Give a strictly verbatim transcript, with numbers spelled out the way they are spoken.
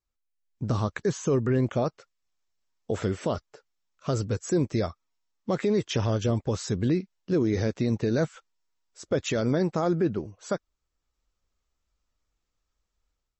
Daħak is-Sur Brincat u fil-fatt ħasbet Cynthia ma kienitx xi ħaġa impossibbli li wieħed jintilef, speċjalment għall-bidu sak